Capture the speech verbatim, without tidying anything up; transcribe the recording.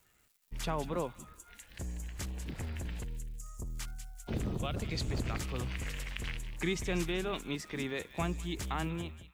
Ciao bro. Guarda che spettacolo. Cristian Velo mi scrive: quanti anni